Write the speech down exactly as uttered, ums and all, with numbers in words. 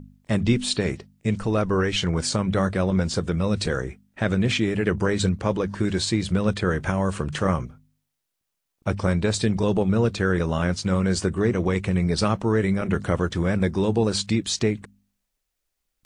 and Deep State, in collaboration with some dark elements of the military, have initiated a brazen public coup to seize military power from Trump. A clandestine global military alliance known as the Great Awakening is operating undercover to end the globalist Deep State.